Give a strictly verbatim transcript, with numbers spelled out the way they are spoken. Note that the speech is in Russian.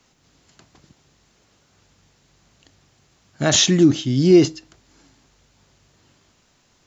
а шлюхи есть